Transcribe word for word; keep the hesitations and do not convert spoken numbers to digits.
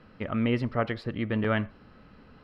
amazing projects that you've been doing.